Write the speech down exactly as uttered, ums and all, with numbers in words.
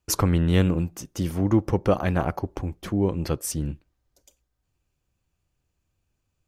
kombinieren und die Voodoo-Puppe einer Akupunktur unterziehen.